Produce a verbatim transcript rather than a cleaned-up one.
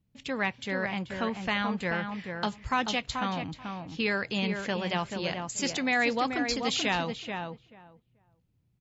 Director, Director and co-founder, and co-founder of Project, of Project Home, Home here in, here Philadelphia. in Philadelphia. Sister Mary, Sister welcome, Mary to, welcome the to the show.